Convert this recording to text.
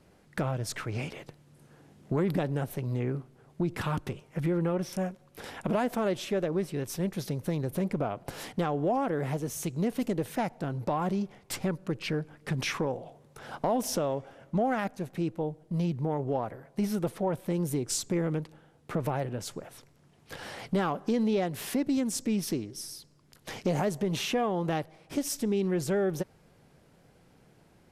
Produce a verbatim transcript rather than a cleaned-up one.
God has created. We've got nothing new. We copy. Have you ever noticed that? But I thought I'd share that with you. That's an interesting thing to think about. Now, water has a significant effect on body temperature control. Also, more active people need more water. These are the four things the experiment provided us with. Now, in the amphibian species, it has been shown that histamine reserves